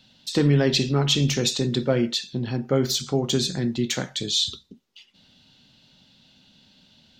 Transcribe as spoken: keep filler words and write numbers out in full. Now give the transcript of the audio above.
stimulated much interest and debate and had both supporters and detractors.